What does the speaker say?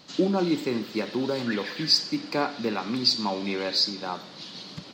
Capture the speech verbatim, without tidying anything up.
una licenciatura en logística de la misma universidad.